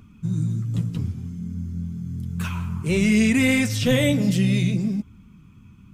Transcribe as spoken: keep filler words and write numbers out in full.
It is changing.